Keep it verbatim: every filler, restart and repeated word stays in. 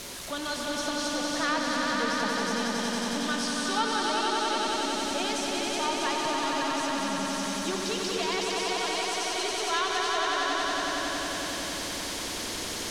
Quando nós não estamos focados no que Deus está fazendo, uma sonolência espiritual vai tomar a nossa vida. E o que, que é essa sonolência espiritual?